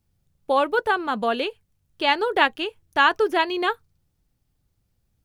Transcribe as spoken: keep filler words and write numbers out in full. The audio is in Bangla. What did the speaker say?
পর্বতাম্মা বলে, কেন ডাকে তা তো জানি না।